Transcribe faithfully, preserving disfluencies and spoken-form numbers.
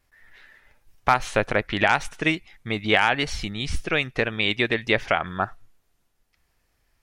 Passa tra i pilastri mediale sinistro e intermedio del diaframma.